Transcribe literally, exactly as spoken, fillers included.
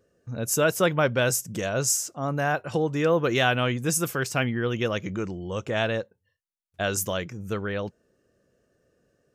That's that's like my best guess on that whole deal. But yeah, no, this is the first time you really get like a good look at it as like the rail.